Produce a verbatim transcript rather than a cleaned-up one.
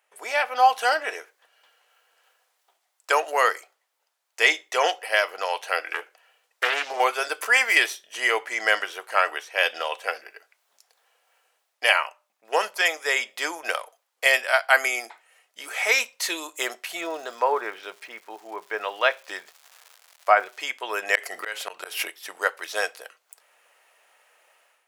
We have an alternative. Don't worry. They don't have an alternative any more than the previous G O P members of Congress had an alternative. Now, one thing they do know, and I, I mean, you hate to impugn the motives of people who have been elected by the people in their congressional districts to represent them.